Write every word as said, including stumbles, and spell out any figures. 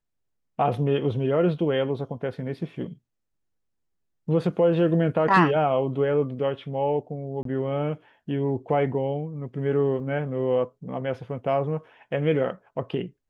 As me- os melhores duelos acontecem nesse filme. Você pode argumentar que Tá. ah, o duelo do Darth Maul com o Obi-Wan e o Qui-Gon no primeiro, né, no, no Ameaça Fantasma é melhor. Ok.